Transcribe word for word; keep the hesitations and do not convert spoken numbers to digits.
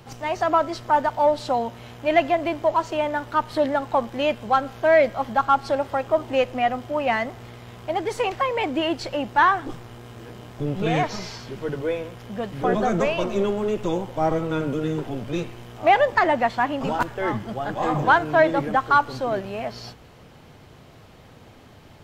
Nice about this product also, nilagyan din po kasi yan ng capsule ng complete. One-third of the capsule for complete, meron po yan. And at the same time, may D H A pa. Complete. Yes. Good for the brain. Good for the brain. Pag inom mo nito, parang nandun na yung complete. Meron talaga siya, hindi pa. One-third. One-third of the capsule, yes.